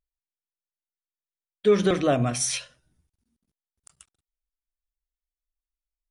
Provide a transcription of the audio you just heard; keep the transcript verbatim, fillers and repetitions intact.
Durdurulamaz.